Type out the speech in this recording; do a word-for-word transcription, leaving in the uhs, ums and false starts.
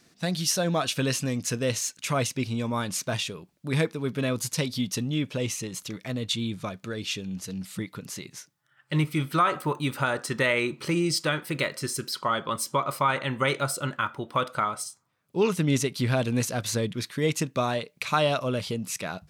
Thank you so much for listening to this Try Speaking Your Mind special. We hope that we've been able to take you to new places through energy, vibrations and frequencies. And if you've liked what you've heard today, please don't forget to subscribe on Spotify and rate us on Apple Podcasts. All of the music you heard in this episode was created by Kaja Olechynska.